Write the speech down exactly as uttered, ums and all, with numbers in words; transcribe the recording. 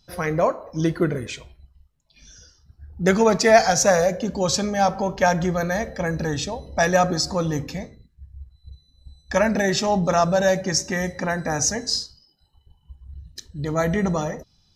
Find out liquid ratio. देखो बच्चे ऐसा है कि क्वेश्चन में आपको क्या गिवन है, करंट रेशियो। पहले आप इसको लिखें, करंट रेशियो बराबर है किसके, करंट एसेट्स डिवाइडेड बाय